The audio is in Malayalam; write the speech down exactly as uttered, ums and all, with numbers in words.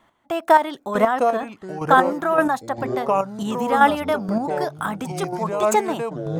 ിൽ ഒരാൾക്ക് കൺട്രോൾ നഷ്ടപ്പെട്ട് എതിരാളിയുടെ മൂക്ക് അടിച്ചു പൊട്ടിച്ചെന്നേ.